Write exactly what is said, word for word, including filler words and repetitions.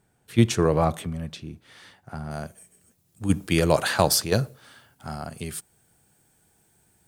future of our community uh, would be a lot healthier uh, if